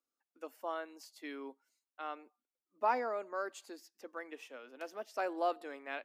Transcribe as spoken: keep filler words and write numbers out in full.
the funds to um, buy our own merch to to bring to shows. And as much as I love doing that,